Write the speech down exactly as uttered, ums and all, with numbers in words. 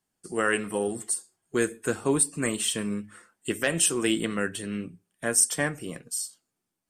were involved, with the host nation eventually emerging as champions.